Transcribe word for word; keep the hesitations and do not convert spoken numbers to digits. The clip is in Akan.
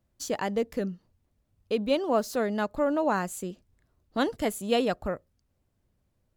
hyɛ adaka mu. Ebien wɔ sor na kor no wɔ ase. Hɔn kɛseyɛ yɛ kor.